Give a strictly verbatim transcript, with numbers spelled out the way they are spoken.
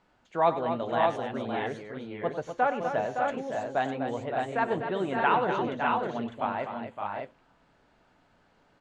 struggling the last three years, three years. But the study but says tool spending will hit seven billion dollars in twenty twenty-five.